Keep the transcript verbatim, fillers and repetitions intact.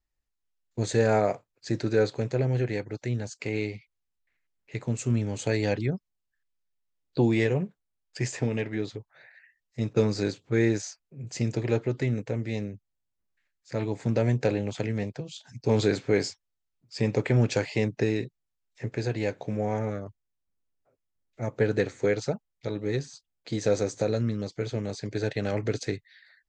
O sea, si tú te das cuenta, la mayoría de proteínas que, que consumimos a diario tuvieron sistema nervioso. Entonces, pues siento que la proteína también es algo fundamental en los alimentos. Entonces, pues siento que mucha gente empezaría como a, a perder fuerza, tal vez. Quizás hasta las mismas personas empezarían a volverse